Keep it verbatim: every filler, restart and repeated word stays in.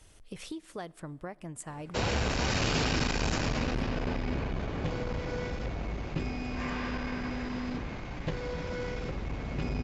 If he fled from Breckenside...